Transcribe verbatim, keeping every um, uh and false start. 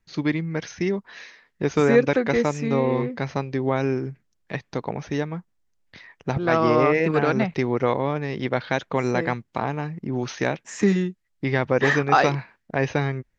súper inmersivo. Eso de andar Cierto que cazando, sí. cazando igual, esto, ¿cómo se llama? Las Los ballenas, los tiburones. tiburones, y bajar con la Sí. campana y bucear, Sí. y que aparecen Ay, esas, a esas